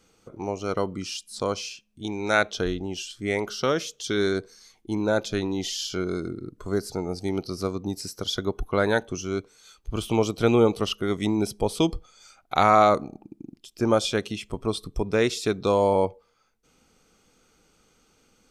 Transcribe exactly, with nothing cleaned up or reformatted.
Może robisz coś inaczej niż większość, czy inaczej niż, powiedzmy, nazwijmy to zawodnicy starszego pokolenia, którzy po prostu może trenują troszkę w inny sposób, a czy ty masz jakieś po prostu podejście do